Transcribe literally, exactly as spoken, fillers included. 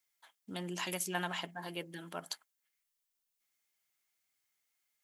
من الحاجات اللي أنا باحبها جدًا برضه.